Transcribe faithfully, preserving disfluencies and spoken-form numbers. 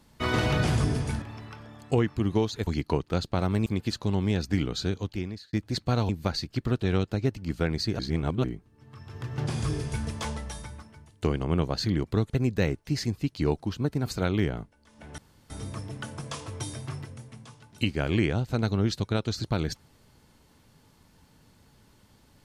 Ο Υπουργός Επαγγελματικότητας Παραμένης Εθνικής Οικονομίας δήλωσε ότι η ενίσχυση της παραγωγής είναι βασική προτεραιότητα για την κυβέρνηση Ζιναμπλή. Το Ηνωμένο Βασίλειο πρόκειται πενηνταετή συνθήκη όκους με την Αυστραλία. Η Γαλλία θα αναγνωρίσει το κράτος της Παλαιστίνης.